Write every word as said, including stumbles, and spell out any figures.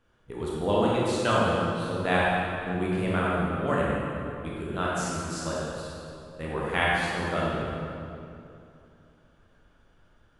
It was blowing and snowing, so that when we came out in the morning, we could not see the sleds. They were hatched and undulating.